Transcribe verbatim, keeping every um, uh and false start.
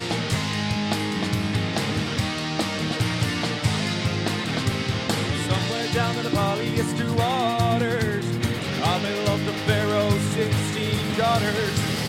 Somewhere down in the polyester waters, God may love the Pharaoh's sixteen daughters.